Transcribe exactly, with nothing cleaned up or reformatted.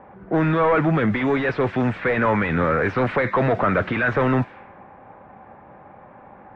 un nuevo álbum en vivo y eso fue un fenómeno. Eso fue como cuando aquí lanza un